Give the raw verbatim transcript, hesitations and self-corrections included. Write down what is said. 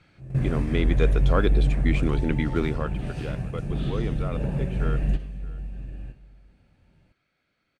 you know, maybe that the target distribution was going to be really hard to project. But with Williams out of the picture,